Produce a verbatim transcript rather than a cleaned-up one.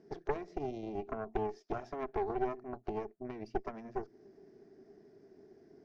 después y como que ya se me pegó, ya como que ya me vicié también esas